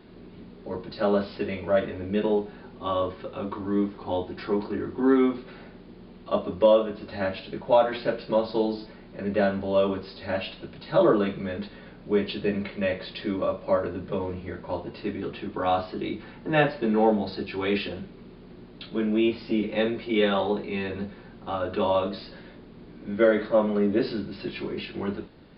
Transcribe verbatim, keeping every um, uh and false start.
or patella sitting right in the middle of a groove called the trochlear groove. Up above, it's attached to the quadriceps muscles, and then down below, it's attached to the patellar ligament, which then connects to a part of the bone here called the tibial tuberosity. And that's the normal situation. When we see M P L in uh, dogs, very commonly this is the situation where the